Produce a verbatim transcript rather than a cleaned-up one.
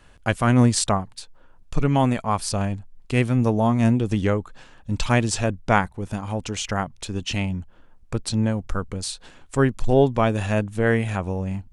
I finally stopped, put him on the offside, gave him the long end of the yoke, and tied his head back with that halter strap to the chain, but to no purpose, for he pulled by the head very heavily.